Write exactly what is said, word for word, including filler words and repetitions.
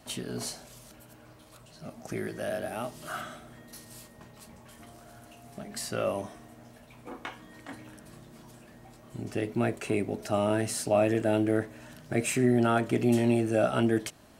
So I'll clear that out like so. And take my cable tie, slide it under. Make sure you're not getting any of the under